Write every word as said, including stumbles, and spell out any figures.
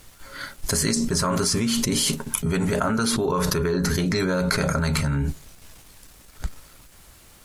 Das ist besonders wichtig, wenn wir anderswo auf der Welt Regelwerke anerkennen.